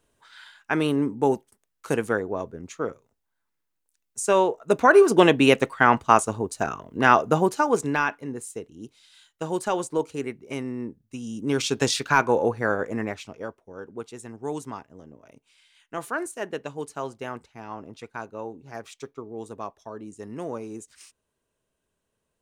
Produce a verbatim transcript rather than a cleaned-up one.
I mean, both could have very well been true. So the party was going to be at the Crown Plaza Hotel. Now, the hotel was not in the city. The hotel was located in the near Chi- the Chicago O'Hare International Airport, which is in Rosemont, Illinois. Now, friends said that the hotels downtown in Chicago have stricter rules about parties and noise.